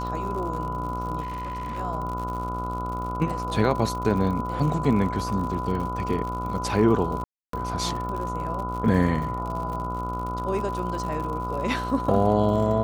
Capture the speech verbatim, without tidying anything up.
자유로운 분위기거든요. 그래서 제가 봤을 때는 네. 한국에 있는 교수님들도 되게 뭔가 자유로워요, 사실. 아, 그러세요? 네. 어, 저희가 좀 더 자유로울 거예요. 어...